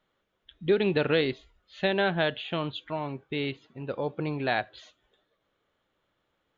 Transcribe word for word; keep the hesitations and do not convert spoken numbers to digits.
During the race, Senna had shown strong pace in the opening laps.